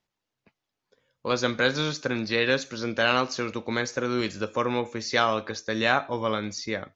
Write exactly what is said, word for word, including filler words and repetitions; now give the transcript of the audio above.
Les empreses estrangeres presentaran els seus documents traduïts de forma oficial al castellà o valencià.